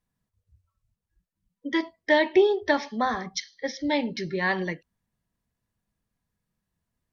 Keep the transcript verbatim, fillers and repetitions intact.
The thirteenth of March is meant to be unlucky.